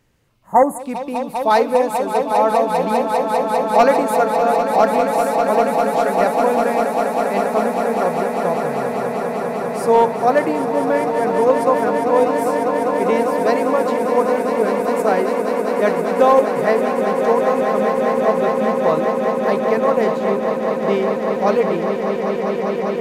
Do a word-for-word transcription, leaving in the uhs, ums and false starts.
Housekeeping five S as a part of new quality circular audits, quality development and commitment of the property. So quality improvement and roles of employees, it is very much important to emphasize that without having the total commitment of the people, I cannot achieve the quality